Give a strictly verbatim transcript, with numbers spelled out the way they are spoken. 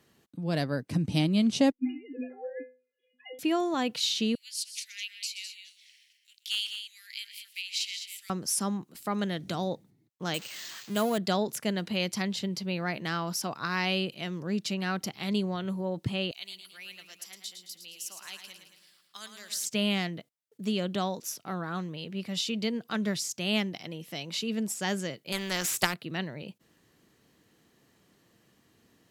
whatever, companionship. I feel like she was trying to gain more information from some from an adult. Like, no adult's going to pay attention to me right now, so I am reaching out to anyone who will pay any grain of attention to me so I can understand the adults around me, because she didn't understand anything. She even says it in this documentary.